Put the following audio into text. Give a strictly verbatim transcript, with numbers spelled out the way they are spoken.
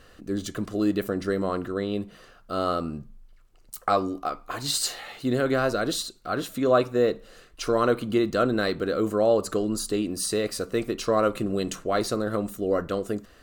There's a completely different Draymond Green. Um, I, I just, you know, guys, I just, I just feel like that Toronto can get it done tonight, but overall it's Golden State in six. I think that Toronto can win twice on their home floor. I don't think